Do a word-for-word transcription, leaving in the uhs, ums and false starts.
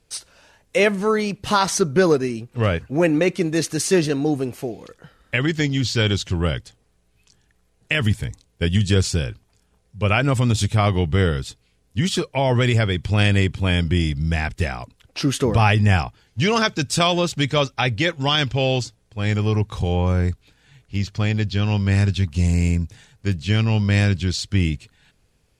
every possibility right. when making this decision moving forward. Everything you said is correct. Everything that you just said. But I know from the Chicago Bears, you should already have a plan A, plan B mapped out. True story. By now. You don't have to tell us because I get Ryan Poles playing a little coy. He's playing the general manager game, the general manager speak.